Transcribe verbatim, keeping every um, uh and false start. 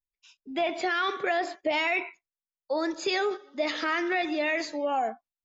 The town prospered until the Hundred Years' War.